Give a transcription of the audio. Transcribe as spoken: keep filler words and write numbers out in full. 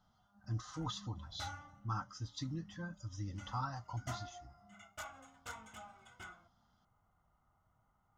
and forcefulness mark the signature of the entire composition.